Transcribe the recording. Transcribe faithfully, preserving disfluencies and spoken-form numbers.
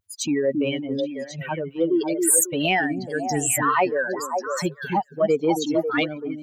to your advantage and how to really expand your desires to get what it is you finally